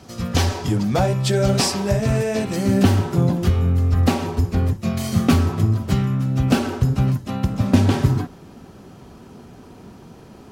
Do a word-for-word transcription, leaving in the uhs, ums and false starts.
You might just let it go.